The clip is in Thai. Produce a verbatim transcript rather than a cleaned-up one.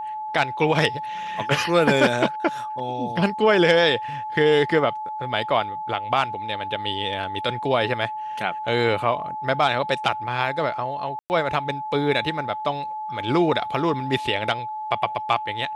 ก้านกล้วย ออกกันกล้วยเลยนะฮะโอ้ก้านกล้วยเลยคือคือแบบสมัยก่อนแบบหลังบ้านผมเนี่ยมันจะมีอ่ามีต้นกล้วยใช่ไหมเออครับเขาแม่บ้านเขาก็ไปตัดมาแล้วก็แบบเอาเอากล้วยมาทำเป็นปืนอ่ะที่มันแบบต้องเหมือนลูดอ่ะพอลูดมันมีเสียงดังปับปับปับปับอย่างเงี้ย